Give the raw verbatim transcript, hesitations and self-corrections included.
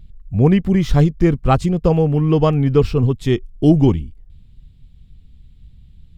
মণিপুরী সাহিত্যের প্রাচীনতম মূল্যবান নিদর্শন হচ্ছে ঔগরি।